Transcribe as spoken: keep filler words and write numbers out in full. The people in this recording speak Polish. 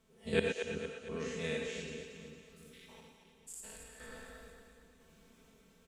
Jeszcze po śmierci